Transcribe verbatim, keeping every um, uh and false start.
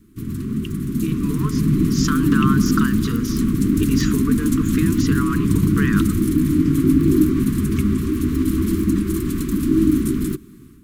In most sun dance cultures, it is forbidden to film ceremony or prayer.